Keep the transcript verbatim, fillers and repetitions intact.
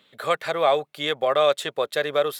ବାଘଠାରୁ ଆଉ କିଏ ବଡ଼ ଅଛି ପଚାରିବାରୁ